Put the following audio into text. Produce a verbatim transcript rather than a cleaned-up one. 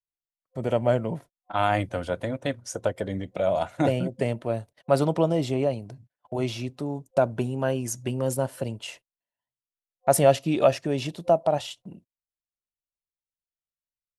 quando era mais novo. Ah, então já tem um tempo que você tá querendo ir pra lá. Tem um tempo, é. Mas eu não planejei ainda. O Egito tá bem mais bem mais na frente. Assim, eu acho que eu acho que o Egito tá pra